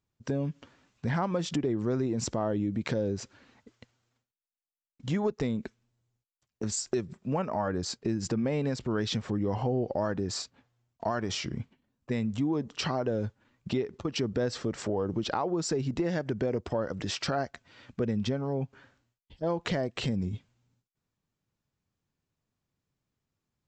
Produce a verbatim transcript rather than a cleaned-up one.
them, then how much do they really inspire you? Because you would think if if one artist is the main inspiration for your whole artist artistry, then you would try to get put your best foot forward, which I will say he did have the better part of this track. But in general, Hellcat Kenny